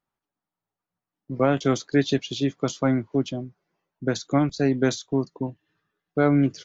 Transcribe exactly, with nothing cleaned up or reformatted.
"Walczył skrycie przeciwko swoim chuciom, bez końca i bez skutku, pełni